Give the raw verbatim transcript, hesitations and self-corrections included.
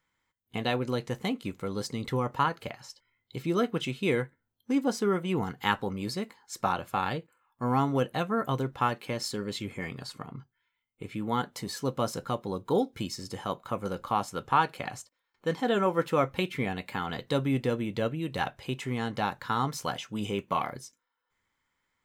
And I would like to thank you for listening to our podcast. If you like what you hear, leave us a review on Apple Music, Spotify, or on whatever other podcast service you're hearing us from. If you want to slip us a couple of gold pieces to help cover the cost of the podcast, then head on over to our Patreon account at w w w dot patreon dot com slash we hate bards.